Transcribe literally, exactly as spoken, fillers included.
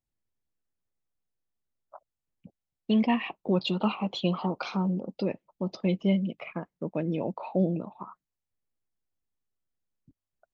应该还，我觉得还挺好看的。对，我推荐你看，如果你有空的话。